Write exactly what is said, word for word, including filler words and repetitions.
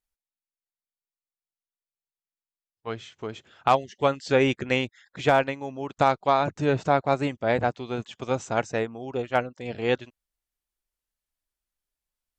Pois, pois. Há uns quantos aí que nem que já nem o muro está quase, está quase em pé, está tudo a despedaçar-se, é muro, já não tem redes.